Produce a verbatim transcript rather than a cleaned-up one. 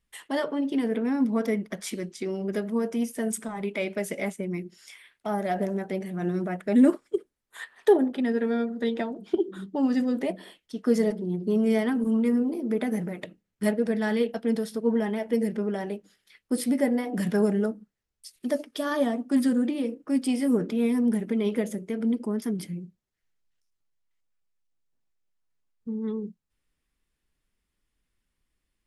मतलब उनकी नज़रों में मैं बहुत अ, अच्छी बच्ची हूँ, मतलब बहुत ही संस्कारी टाइप ऐसे ऐसे में। और अगर मैं अपने घरवालों में बात कर लूँ तो उनकी नज़रों में मैं पता नहीं क्या हूँ। वो मुझे बोलते हैं कि कोई ज़रूरत नहीं है, कहीं नहीं जाना घूमने-वूमने, बेटा घर बैठ। घर पे बुला ले, अपने दोस्तों को बुलाना है अपने घर पे बुला ले, कुछ भी करना है घर पे कर लो। मतलब क्या यार, कुछ ज़रूरी है? कोई चीज़ें होती हैं हम घर पे नहीं कर सकते, अब उन्हें कौन समझाए? हुँ।